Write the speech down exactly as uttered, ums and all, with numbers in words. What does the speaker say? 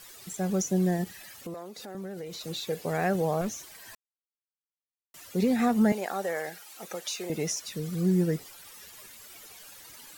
I was in a long-term relationship where I was. We didn't have many other opportunities to really